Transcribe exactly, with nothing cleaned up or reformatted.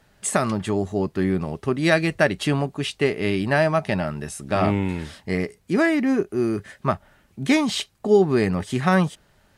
さんの情報というのを取り上げたり注目していないわけなんですが、うんえー、いわゆる、まあ、現執行部への批判